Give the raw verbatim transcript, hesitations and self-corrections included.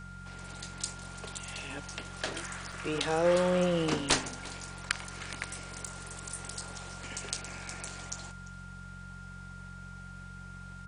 Happy Halloween.